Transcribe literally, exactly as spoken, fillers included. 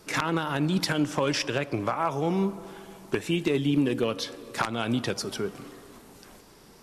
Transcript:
Kanaanitern vollstrecken. Warum befiehlt der liebende Gott, Kanaaniter zu töten?